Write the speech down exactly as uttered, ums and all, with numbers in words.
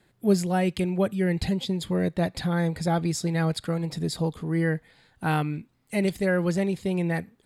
was like and what your intentions were at that time, because obviously now it's grown into this whole career. Um, and if there was anything in that